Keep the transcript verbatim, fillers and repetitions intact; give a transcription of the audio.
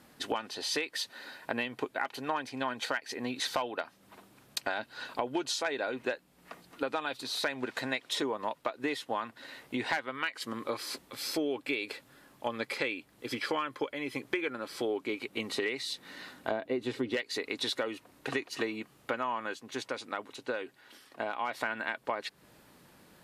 one to six, and then put up to ninety-nine tracks in each folder. Uh, I would say though that I don't know if it's the same with a Connect two or not, but this one you have a maximum of four gig on the key. If you try and put anything bigger than a four gig into this, uh, it just rejects it. It just goes particularly bananas and just doesn't know what to do. Uh, I found that by